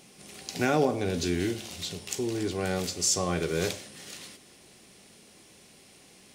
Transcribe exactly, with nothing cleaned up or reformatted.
Now what I'm going to do is pull these round to the side a bit.